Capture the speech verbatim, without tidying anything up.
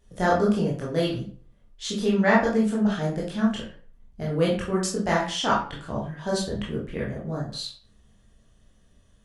Without looking at the lady, she came rapidly from behind the counter and went towards the back shop to call her husband, who appeared at once.